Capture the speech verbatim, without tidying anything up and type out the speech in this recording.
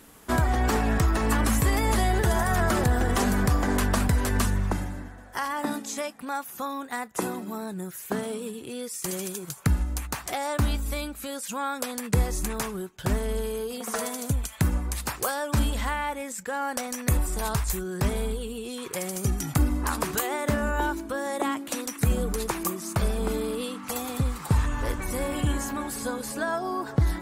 Check my phone, I don't wanna face it. Everything feels wrong and there's no replacing. What we had is gone and it's all too late. And I'm better off, but I can't deal with this aching. The days move so slow.